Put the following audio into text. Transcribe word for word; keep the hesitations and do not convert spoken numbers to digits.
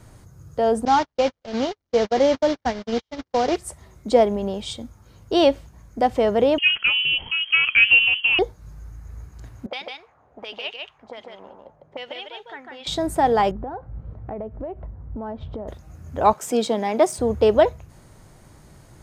does not get any favorable condition for its germination. If the favorable, then they get germinated. Favorable conditions are like the adequate moisture, oxygen and a suitable